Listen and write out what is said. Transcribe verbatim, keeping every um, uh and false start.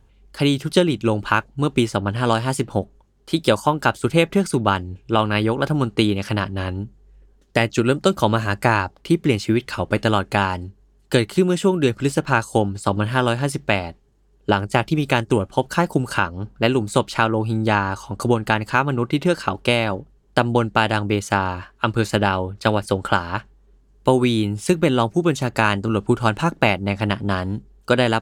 คดีทุจริตโรงพักเมื่อปีสองพันห้าร้อยห้าสิบหกที่เกี่ยวข้องกับสุเทพเทือกสุบรรณรองนายกรัฐมนตรีในขณะนั้นแต่จุดเริ่มต้นของมหากาพย์ที่เปลี่ยนชีวิตเขาไปตลอดกาลเกิดขึ้นเมื่อช่วงเดือนพฤษภาคมสองพันห้าร้อยห้าสิบแปดหลังจากที่มีการตรวจพบค่ายคุมขังและหลุมศพชาวโรฮิงญาของขบวนการค้ามนุษย์ที่เทือกเขาแก้วตำบลปาดังเบซาอำเภอสะเดาจังหวัดสงขลาปวีณซึ่งเป็นรองผู้บัญชาการตำรวจภูธรภาคแปดในขณะนั้นก็ได้รับ